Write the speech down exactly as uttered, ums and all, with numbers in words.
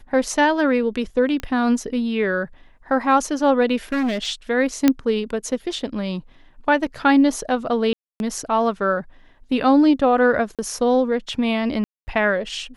Her salary will be thirty pounds a year. Her house is already furnished, very simply but sufficiently, by the kindness of a lady, Miss Oliver, the only daughter of the sole rich man in the parish,